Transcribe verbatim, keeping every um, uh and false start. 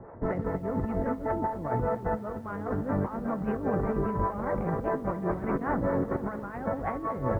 You'll be looking for. Low miles, this automobile will take you far and get where you want to go. Reliable engine,